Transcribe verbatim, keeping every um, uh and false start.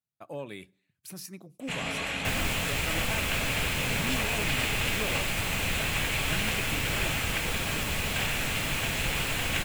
oli, se niin kuin kuvasi, että niin on, joo.